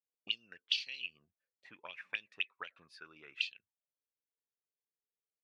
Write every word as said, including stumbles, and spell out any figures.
in the chain to authentic reconciliation.